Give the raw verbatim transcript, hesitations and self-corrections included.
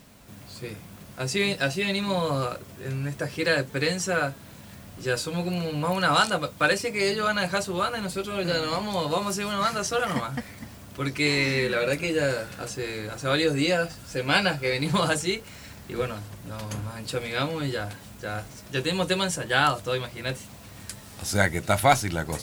Sí. Así, así venimos en esta gira de prensa. Ya somos como más una banda. Parece que ellos van a dejar su banda y nosotros ya nos vamos, vamos a hacer una banda sola nomás. Porque la verdad que ya hace, hace varios días, semanas que venimos así. Y bueno, nos, nos enchomigamos y ya, ya, ya tenemos temas ensayados, todo, imagínate. O sea que está fácil la cosa.